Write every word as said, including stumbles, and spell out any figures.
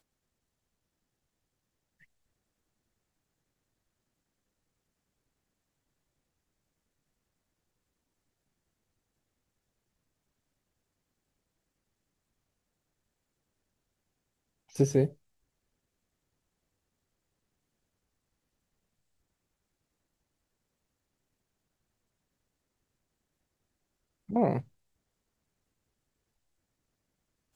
Sí, sí. Ah,